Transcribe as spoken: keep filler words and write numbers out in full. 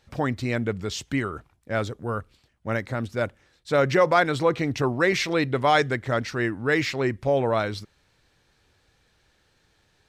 pointy end of the spear, as it were, when it comes to that. So Joe Biden is looking to racially divide the country, racially polarize.